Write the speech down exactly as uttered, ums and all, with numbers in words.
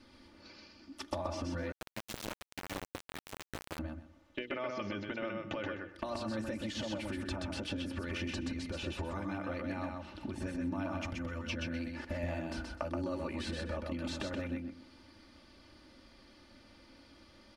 Awesome, Ray. Man. It's been awesome. It's been a pleasure. Awesome, Ray. Thank you so much for your time. Such an inspiration to me, especially for where I'm at right now within my entrepreneurial journey. And I love what you say about, you know, starting